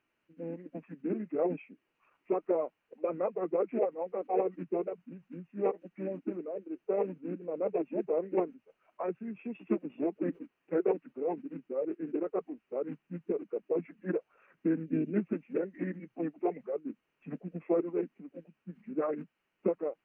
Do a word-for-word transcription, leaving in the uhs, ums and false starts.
uchigeri junction saka manhamba zacho vanhu vakakawandisa B B C vari kupiwa seven hundred thousand manhamba zvoga ari kuwandisa asi isusu sekuzokweni taida kuti ground rizare ende rakatozarisisa rikapashukira and message yange iripo yekuti mugabe tiri kukufarira tiri kukutsigirai saka